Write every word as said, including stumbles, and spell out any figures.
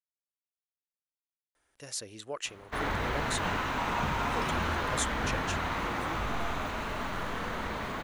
Dare say he's watching or creeping alongside. I thought he was watching.